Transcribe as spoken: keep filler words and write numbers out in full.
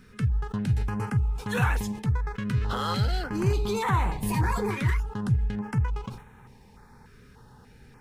Yes! हाँ? ये क्या है?